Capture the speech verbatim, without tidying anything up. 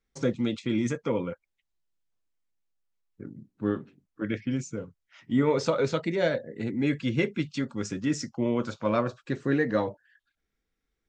Constantemente feliz é tola, por, por definição. E eu só, eu só queria eh, meio que repetir o que você disse com outras palavras, porque foi legal.